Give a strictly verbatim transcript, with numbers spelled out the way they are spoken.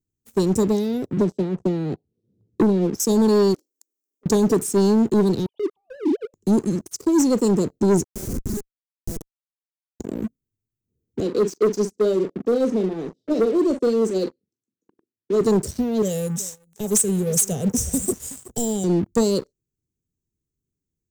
thing to that. The fact that, you know, so many don't get seen even after. It's crazy to think that these. Like, it's, it just blows, blows my mind. What were the things that, like in college, obviously you were a stud, um, but